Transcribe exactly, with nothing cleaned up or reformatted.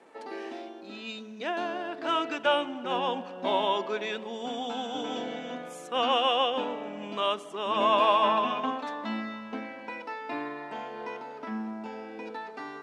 И некогда нам оглянуться назад.